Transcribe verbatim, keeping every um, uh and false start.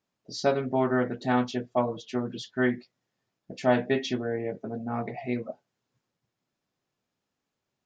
The southern border of the township follows Georges Creek, a tributary of the Monongahela.